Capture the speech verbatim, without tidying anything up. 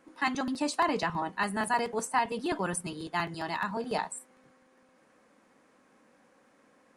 پنجمین کشور جهان از نظر گستردگی گرسنگی در میان اهالی است.